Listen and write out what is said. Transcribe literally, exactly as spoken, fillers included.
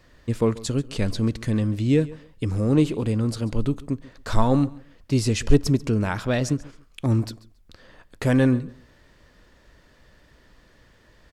ihr Volk zurückkehren. Somit können wir im Honig oder in unseren Produkten kaum diese Spritzmittel nachweisen und können